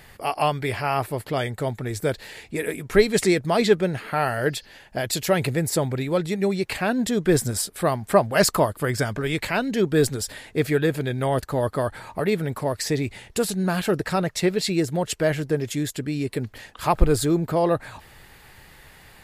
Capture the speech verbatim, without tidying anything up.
uh, on behalf of client companies that, you know, previously it might have been hard uh, to try and convince somebody, well, you know, you can do business from, from West Cork, for example, or you can do business if you're living in North Cork or, or even in Cork City. It doesn't matter. The connectivity is much better than it used to be. You can hop on a Zoom call or